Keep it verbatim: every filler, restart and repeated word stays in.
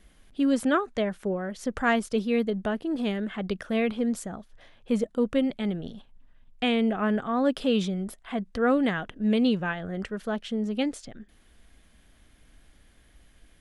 He was not, therefore, surprised to hear that Buckingham had declared himself his open enemy, and on all occasions had thrown out many violent reflections against him.